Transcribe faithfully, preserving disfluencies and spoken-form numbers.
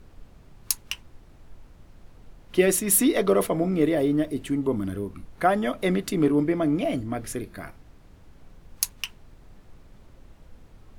K I C C e gorofa mong'ere ahinya e chuny boma Nairobi. Kanyo emitime rombe mang'eny mag sirikal.